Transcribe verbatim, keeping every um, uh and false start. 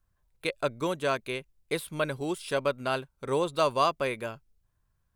ਕਿ ਅੱਗੋਂ ਜਾ ਕੇ ਇਸ ਮਨਹੂਸ ਸ਼ਬਦ ਨਾਲ ਰੋਜ਼ ਦਾ ਵਾਹ ਪਏਗਾ.